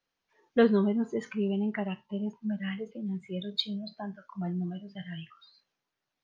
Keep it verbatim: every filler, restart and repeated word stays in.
Los números se escriben en caracteres numerales financieros chinos tanto como en números arábigos.